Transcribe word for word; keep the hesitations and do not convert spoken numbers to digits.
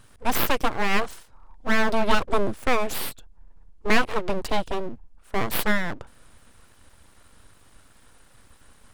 This second wife, wilder yet than the first, might have been taken for a Serb.